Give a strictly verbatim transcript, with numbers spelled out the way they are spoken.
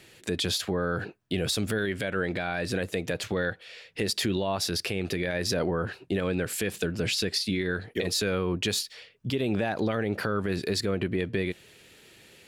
that just were, you know, some very veteran guys. And I think that's where his two losses came to guys that were, you know, in their fifth or their sixth year. Yep. And so just getting that learning curve is, is going to be a big